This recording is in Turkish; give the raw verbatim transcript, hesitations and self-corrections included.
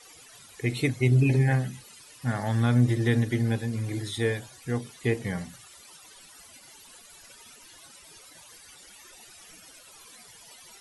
Peki dillerini, ha, onların dillerini bilmeden İngilizce yok yetmiyor mu?